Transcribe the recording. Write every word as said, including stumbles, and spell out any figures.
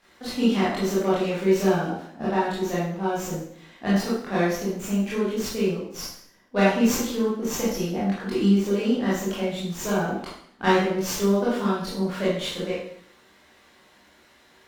He kept as a body of reserve about his own person, and took post in Saint George's Fields, where he secured the city and could easily, as occasion served, either restore the fight or finish the victory.